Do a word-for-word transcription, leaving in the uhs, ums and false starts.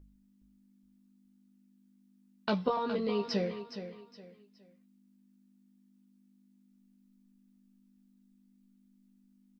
Abominator.